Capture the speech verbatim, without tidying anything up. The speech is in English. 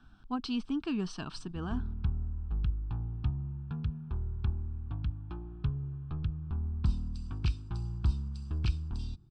What do you think of yourself, Sibylla?